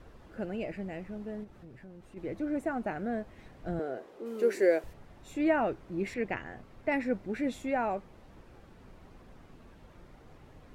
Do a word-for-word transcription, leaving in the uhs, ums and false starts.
可能也是男生跟女生的区别，就是像咱们呃就是需要仪式感，但是不是需要